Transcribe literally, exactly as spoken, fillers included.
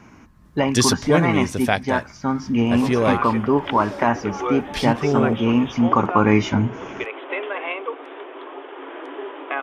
La incursión en Steve Jackson's Games que like condujo al caso Steve Jackson Games Incorporation.